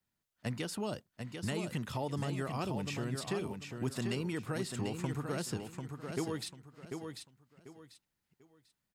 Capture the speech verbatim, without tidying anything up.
And guess what? And guess now what? you can call them now on your auto insurance your too auto insurance with the too. Name Your Price tool from Progressive. From Progressive. It works. It works. It works. It works.